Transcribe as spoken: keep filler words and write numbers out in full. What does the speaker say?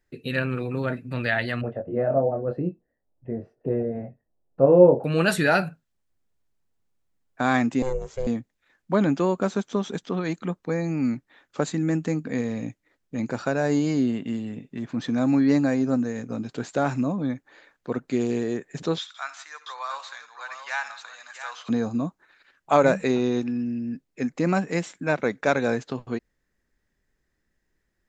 ir a algún lugar donde haya mucha tierra o algo así. Este, todo como una ciudad. Ah, entiendo. Sí. Bueno, en todo caso, estos, estos vehículos pueden fácilmente en- eh, encajar ahí y, y- y funcionar muy bien ahí donde, donde tú estás, ¿no? Eh, porque estos han sido probados en lugares llanos allá en Estados Unidos, ¿no? Ahora, Ok. el, el tema es la recarga de estos vehículos.